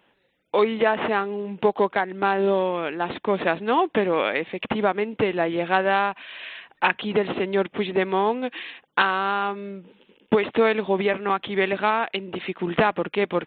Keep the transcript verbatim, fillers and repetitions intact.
hoy ya se han un poco calmado las cosas, ¿no? Pero efectivamente la llegada aquí del señor Puigdemont ha puesto el gobierno aquí belga en dificultad. ¿Por qué? Porque